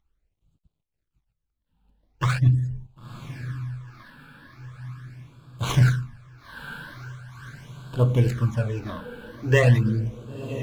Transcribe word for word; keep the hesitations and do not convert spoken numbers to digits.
Troppe responsabilità. Deleghi.